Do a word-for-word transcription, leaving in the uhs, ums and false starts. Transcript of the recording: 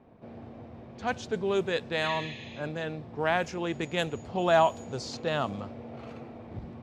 Touch the glue bit down and then gradually begin to pull out the stem.